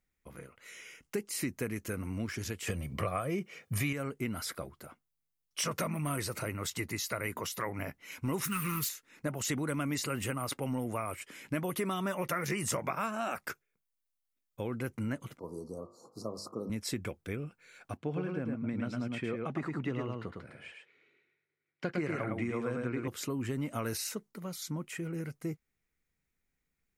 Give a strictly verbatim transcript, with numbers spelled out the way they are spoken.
Teď si tedy ten muž řečený Bly vyjel i na skauta. Co tam máš za tajnosti, ty starej kostroune? Mluv nás, nebo si budeme myslet, že nás pomlouváš, nebo ti máme otevřít zobák? Oldet neodpověděl, vzal sklenici, dopil a pohledem mi naznačil, abych udělal totéž. Taky Raudiové byli obslouženi, ale sotva smočili rty